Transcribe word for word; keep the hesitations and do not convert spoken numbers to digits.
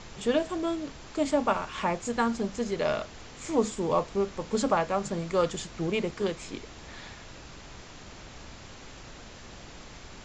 我觉得他们更像把孩子当成自己的附属，而不不不是把它当成一个就是独立的个体。